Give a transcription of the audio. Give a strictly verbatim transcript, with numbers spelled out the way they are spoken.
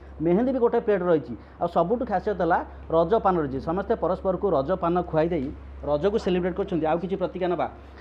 मेहंदी भी गोटे प्लेट रही आ सबुठ खासियत है रजपान रही समस्ते परस्पर को रजपान खुआई रज को सेलिब्रेट कर किसी प्रतिज्ञा नवा